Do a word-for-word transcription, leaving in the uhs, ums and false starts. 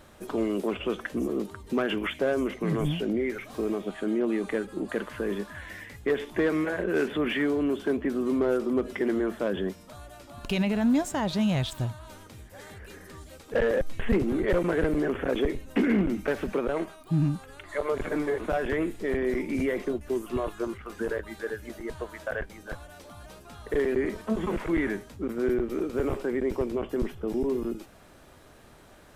com, com as pessoas que mais gostamos, com os uhum. nossos amigos, com a nossa família, o que quer, o que, quer que seja. Este tema surgiu no sentido de uma, de uma pequena mensagem. Pequena grande mensagem esta? É, sim, é uma grande mensagem. Peço perdão. Uhum. É uma grande mensagem e é aquilo que todos nós devemos fazer, é viver a vida e aproveitar a vida. É, usufruir de, de, da nossa vida enquanto nós temos saúde,